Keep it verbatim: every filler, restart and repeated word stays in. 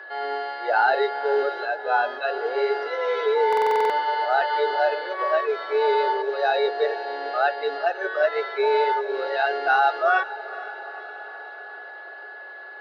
यार को लगा कलेजे माटी भर भर के रोया माटी भर भर के रोया सावन